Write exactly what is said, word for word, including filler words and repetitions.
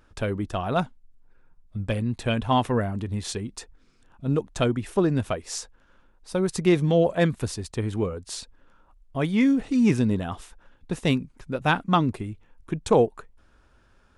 Toby Tyler. And Ben turned half around in his seat and looked Toby full in the face, so as to give more emphasis to his words. "Are you heathen enough to think that that monkey could talk?"